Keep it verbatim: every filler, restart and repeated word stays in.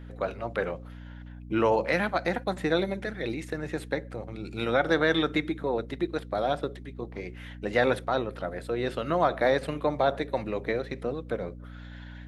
cual, ¿no? Pero lo era, era considerablemente realista en ese aspecto. En lugar de ver lo típico, típico espadazo, típico que ya la espada lo atravesó y eso, no, acá es un combate con bloqueos y todo, pero